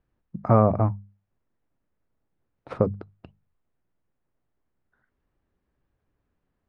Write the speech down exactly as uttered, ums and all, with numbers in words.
اه اه اتفضل.